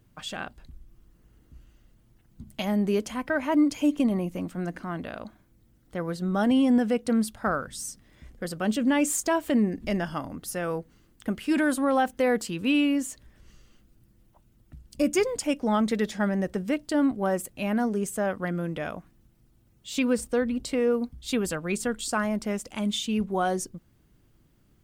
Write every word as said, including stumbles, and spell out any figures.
wash up. And the attacker hadn't taken anything from the condo. There was money in the victim's purse. There was a bunch of nice stuff in, in the home. So computers were left there, T Vs. It didn't take long to determine that the victim was Annalisa Raimundo. She was thirty-two, she was a research scientist, and she was